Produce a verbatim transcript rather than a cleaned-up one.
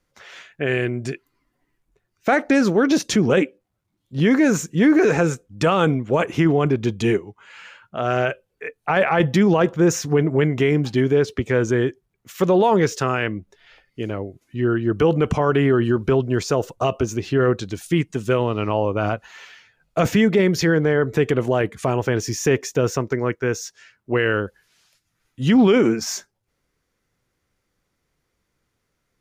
And fact is, we're just too late. Yuga's, Yuga has done what he wanted to do. Uh, I, I do like this when, when games do this, because it, for the longest time, you know, you're, you're building a party or you're building yourself up as the hero to defeat the villain and all of that. A few games here and there, I'm thinking of like Final Fantasy six does something like this, where you lose